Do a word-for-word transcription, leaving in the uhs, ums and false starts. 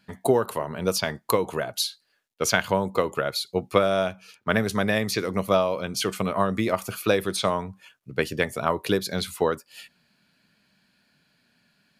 een koor kwam. En dat zijn coke raps. Dat zijn gewoon coke raps. Op uh, My Name is My Name zit ook nog wel een soort van een R en B-achtig flavored song. Een beetje denkt aan oude clips enzovoort.